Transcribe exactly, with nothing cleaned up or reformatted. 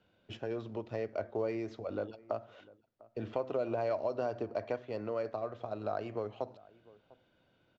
مش هيظبط هيبقى كويس ولا لا. الفترة اللي هيقعدها هتبقى كافية ان هو يتعرف على اللعيبة ويحط